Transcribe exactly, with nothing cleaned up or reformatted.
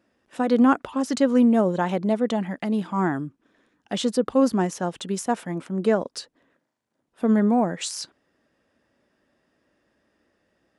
If I did not positively know that I had never done her any harm, I should suppose myself to be suffering from guilt, from remorse.